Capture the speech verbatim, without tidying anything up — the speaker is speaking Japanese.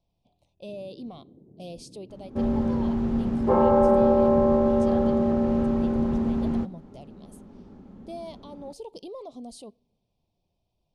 えー、今、えー、視聴いただいている方はリンクから一覧で見ていただきたいなと思っております。で、あのおそらく今の話を